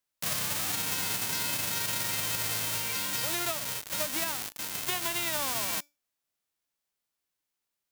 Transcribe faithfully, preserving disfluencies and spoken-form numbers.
Un libro, poesía, bienvenido.